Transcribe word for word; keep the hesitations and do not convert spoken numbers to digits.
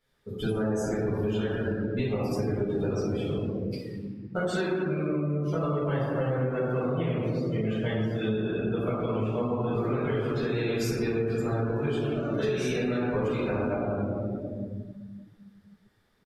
To przyznanie sobie podwyżek, wie Pan, co sobie ludzie teraz myślą? Znaczy, Szanowni Państwo, Panie Redaktor, nie wiem, co sobie mieszkańcy de facto myślą, bo to jest trochę, czyli w sobie przyznają podwyżki, czyli jednak poszli tam.